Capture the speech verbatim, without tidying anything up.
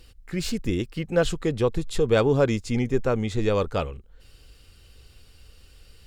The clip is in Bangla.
কৃষিতে কীটনাশকের যথেচ্ছ ব্যবহারই চিনিতে তা মিশে যাওয়ার কারণ